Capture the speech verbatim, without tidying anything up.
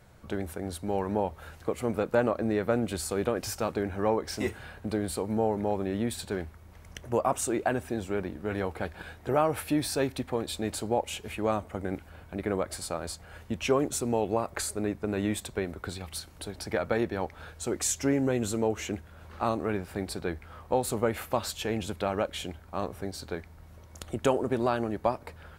doing things more and more. You've got to remember that they're not in the Avengers, so you don't need to start doing heroics and, yeah. and doing sort of more and more than you're used to doing. But absolutely anything's really, really okay. There are a few safety points you need to watch if you are pregnant and you're going to exercise. Your joints are more lax than, than they used to be because you have to, to, to get a baby out. So extreme ranges of motion aren't really the thing to do. Also, very fast changes of direction aren't the things to do. You don't want to be lying on your back